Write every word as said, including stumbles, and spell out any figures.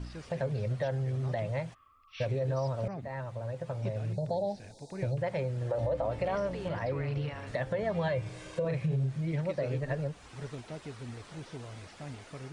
cái thử nghiệm trên đàn ấy, là piano hoặc là guitar hoặc là mấy cái phần mềm sáng tác á. Sáng tác thì mỗi tội cái đó nó lại trả phí ông ơi, tôi đi không có tiền để thử nghiệm.